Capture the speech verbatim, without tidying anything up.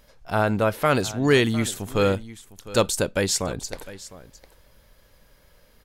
and I found it's really useful for dubstep bass lines.